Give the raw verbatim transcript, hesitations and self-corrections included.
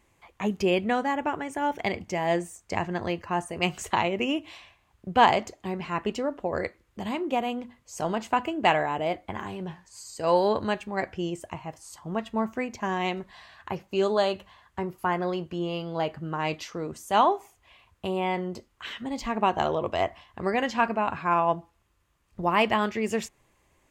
I did know that about myself, and it does definitely cause some anxiety, but I'm happy to report that I'm getting so much fucking better at it, and I am so much more at peace. I have so much more free time. I feel like I'm finally being like my true self, and I'm going to talk about that a little bit, and we're going to talk about how why boundaries are